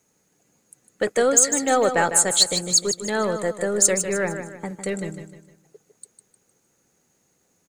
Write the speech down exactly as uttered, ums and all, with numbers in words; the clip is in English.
But those who know about such things would know that those are Urim and Thummim.